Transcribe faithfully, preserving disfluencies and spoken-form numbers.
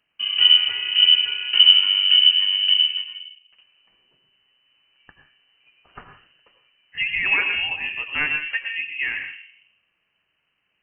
T U F O is the thirty-sixty, yes.